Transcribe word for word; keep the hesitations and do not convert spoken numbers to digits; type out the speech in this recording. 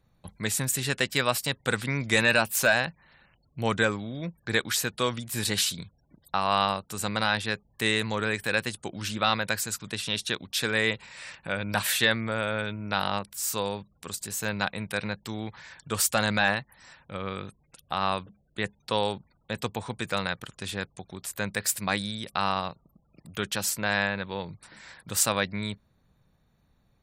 Myslím si, že teď je vlastně první generace modelů, kde už se to víc řeší. A to znamená, že ty modely, které teď používáme, tak se skutečně ještě učili na všem, na co prostě se na internetu dostaneme. A je to, je to pochopitelné, protože pokud ten text mají a dočasné nebo dosavadní